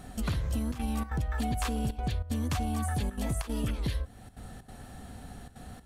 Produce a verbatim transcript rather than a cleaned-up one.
New year, new tea, new jeans, do you see?